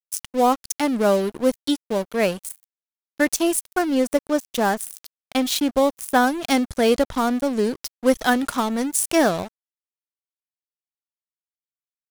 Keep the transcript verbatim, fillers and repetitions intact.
walked and rode with equal grace. Her taste for music was just, and she both sung and played upon the lute with uncommon skill.